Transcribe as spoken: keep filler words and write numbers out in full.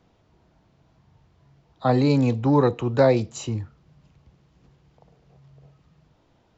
олени дура туда идти